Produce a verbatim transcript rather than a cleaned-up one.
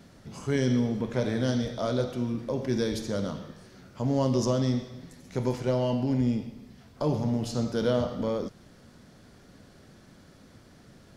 خوێن و بەکارهێنانی ئالەت و ئەو پێداویستیانە هەمووان دەزانین کە بە فراوانبوونی ئەو هەموو سنتەرە بە